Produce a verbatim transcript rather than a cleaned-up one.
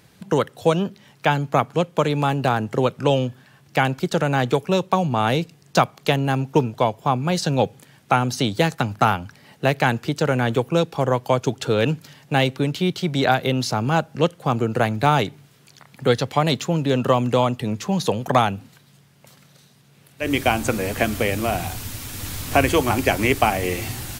ตรวจค้นการปรับลดปริมาณด่านตรวจลงการพิจารณายกเลิกเป้าหมายจับแกนนำกลุ่มก่อความไม่สงบตามสี่แยกต่างๆและการพิจารณายกเลิกพรกฉุกเฉินในพื้นที่ที่ บี อาร์ เอ็น สามารถลดความรุนแรงได้โดยเฉพาะในช่วงเดือนรอมฎอนถึงช่วงสงกรานต์ได้มีการเสนอแคมเปญว่าถ้าในช่วงหลังจากนี้ไป